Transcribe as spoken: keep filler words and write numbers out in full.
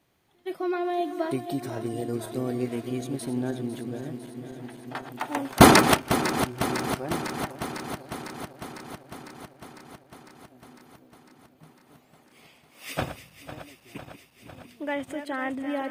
देखो मामा एक बार टिक्की खाली है दोस्तों, और ये देखिए इसमें सिन्ना जम चुका है। गाइस तो चांद भी आ